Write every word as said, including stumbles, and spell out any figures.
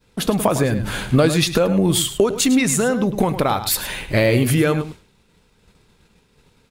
estamos fazendo? Nós estamos otimizando contratos, é, enviamos